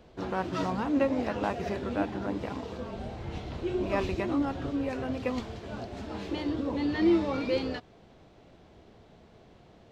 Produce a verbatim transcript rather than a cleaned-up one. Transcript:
Radu no hande mi Allah ki fedu radu no jam. Mi Allah ke no ngattu mi Allah ni ke mo. Men men nani won be